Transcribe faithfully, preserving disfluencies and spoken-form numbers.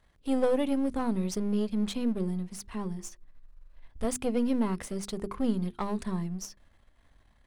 he loaded him with honors and made him chamberlain of his palace, thus giving him access to the queen at all times.